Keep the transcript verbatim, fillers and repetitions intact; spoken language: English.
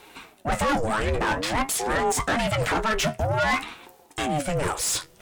without worrying about trips, friends, uneven coverage, or anything else.